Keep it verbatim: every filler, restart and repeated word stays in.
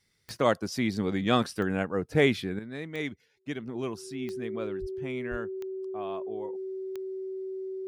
start the season with a youngster in that rotation, and they may get him a little seasoning, whether it's Painter uh, or